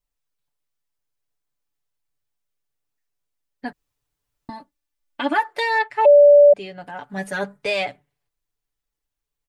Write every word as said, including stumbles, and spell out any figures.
なアバター会っていうのがまずあって、